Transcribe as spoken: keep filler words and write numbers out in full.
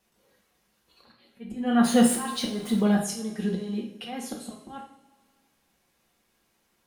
E di non assuefarci alle tribolazioni crudeli che esso sopporta